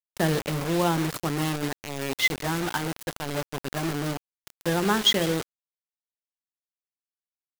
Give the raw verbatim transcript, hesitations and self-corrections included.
על אירוע מכונן שגם אלכס צריכה להיות וגם אני ברמה של